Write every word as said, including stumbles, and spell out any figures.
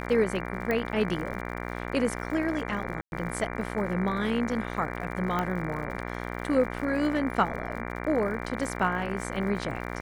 there is a great ideal. It is clearly outlined and set before the mind and heart of the modern world to approve and follow, or to despise and reject.